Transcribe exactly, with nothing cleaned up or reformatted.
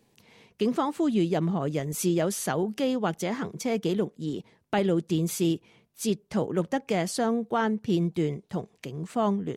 警方呼籲任何人士有手機或者行車記錄儀、閉路電視截圖錄得嘅相關片段同警方聯